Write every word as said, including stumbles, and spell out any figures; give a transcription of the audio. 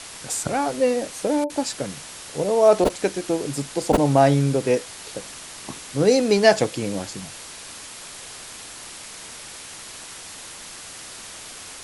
それはね、それは確かに。俺はどっちかというとずっとそのマインドで無意味な貯金はします。